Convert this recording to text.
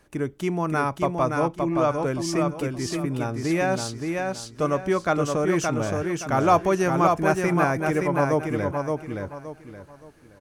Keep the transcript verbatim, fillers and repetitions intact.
Κυροκίμωνα Παπαδόπουλου από το Ελσίνκι της Φινλανδίας, τον οποίο καλωσορίζουμε. Καλό απόγευμα από την Αθήνα, κύριε Παπαδόπουλε.